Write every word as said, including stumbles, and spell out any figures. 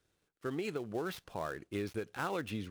For me, the worst part is that allergies